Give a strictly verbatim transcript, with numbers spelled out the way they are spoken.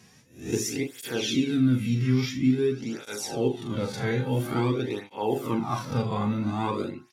Es gibt verschiedene Videospiele, die als Haupt- oder Teilaufgabe den Bau von Achterbahnen haben.